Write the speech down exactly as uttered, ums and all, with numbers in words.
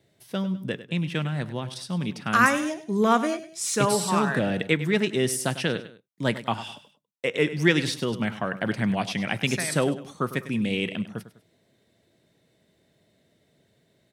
film that Amy Jo and I have watched so many times. I love it so it's hard. It's so good. It really is such a, like, a, it really just fills my heart every time watching it. I think Same. It's so perfectly made and perfect.